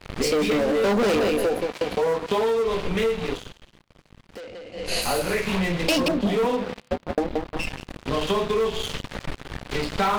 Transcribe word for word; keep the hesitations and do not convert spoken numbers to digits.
por todos los medios al régimen de corrupción. Nosotros estamos